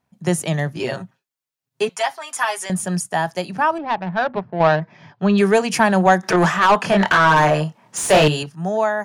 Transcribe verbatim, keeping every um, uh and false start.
this interview. Yeah. It definitely ties in some stuff that you probably haven't heard before when you're really trying to work through how can I save more?